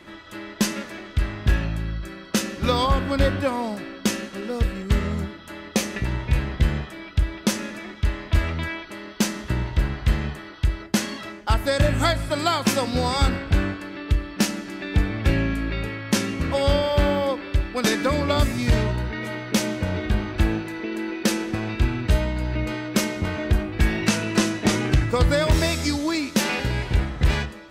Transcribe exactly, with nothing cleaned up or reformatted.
Lord, when they don't love you. I said it hurts to love someone, oh, when they don't love you. Cause they'll make you weep